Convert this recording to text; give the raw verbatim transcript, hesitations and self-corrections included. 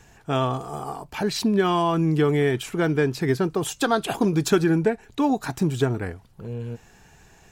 어, 팔십 년경에 출간된 책에서는 또 숫자만 조금 늦춰지는데 또 같은 주장을 해요. 음.